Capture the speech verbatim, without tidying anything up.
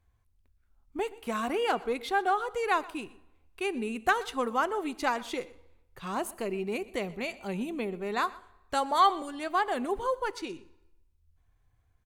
મેં ક્યારેય અપેક્ષા નહોતી રાખી કે નેતા છોડવાનું વિચારશે, ખાસ કરીને તેમણે અહીં મેળવેલા તમામ મૂલ્યવાન અનુભવ પછી.